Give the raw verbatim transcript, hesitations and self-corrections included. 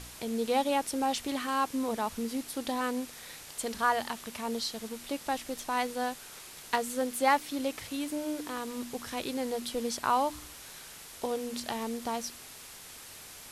in Nigeria zum Beispiel haben oder auch im Südsudan, die Zentralafrikanische Republik beispielsweise. Also es sind sehr viele Krisen, ähm, Ukraine natürlich auch. Und ähm, da ist